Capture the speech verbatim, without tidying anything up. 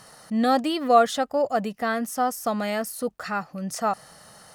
नदी वर्षको अधिकांश समय सुक्खा हुन्छ।